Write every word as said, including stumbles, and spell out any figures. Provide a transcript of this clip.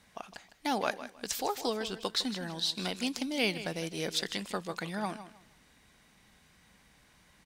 Now what? With four floors with books and journals, you might be intimidated by the idea of searching for a book on your own.